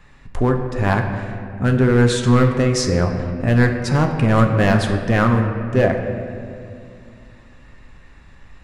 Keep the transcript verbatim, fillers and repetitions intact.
port tack under a storm staysail, and her topgallant masts were down on deck.